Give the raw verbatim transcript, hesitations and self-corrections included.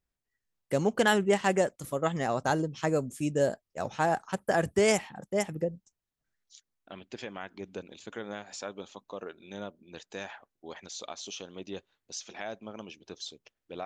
كان ممكن اعمل بيها حاجه تفرحني، او اتعلم حاجه مفيده، او ح- حتى ارتاح ارتاح بجد. انا متفق معاك جدا. الفكره ان احنا ساعات بنفكر اننا بنرتاح واحنا الس- على السوشيال ميديا، بس في الحقيقه دماغنا مش بتفصل.